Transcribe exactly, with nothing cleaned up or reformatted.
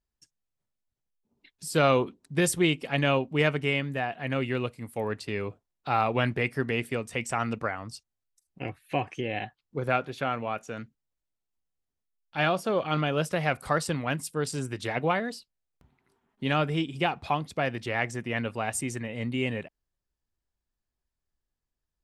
So this week, I know we have a game that I know you're looking forward to uh, when Baker Mayfield takes on the Browns. Oh, fuck yeah. Without Deshaun Watson. I also, on my list, I have Carson Wentz versus the Jaguars. You know, he, he got punked by the Jags at the end of last season in Indy, and it